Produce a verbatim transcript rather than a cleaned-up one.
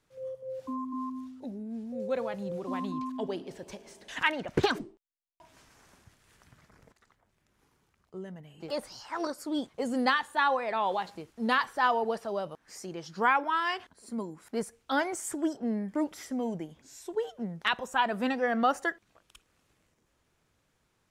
Ooh, what do I need? What do I need? Oh wait, it's a test. I need a pencil. Lemonade. It's hella sweet. It's not sour at all. Watch this. Not sour whatsoever. See this dry wine? Smooth. This unsweetened fruit smoothie. Sweetened. Apple cider vinegar and mustard.